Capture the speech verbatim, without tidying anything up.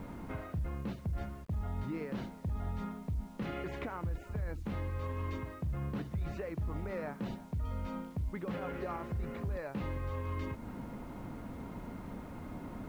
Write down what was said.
Yeah, it's Common Sense with D J Premier. We gon' help y'all see clear.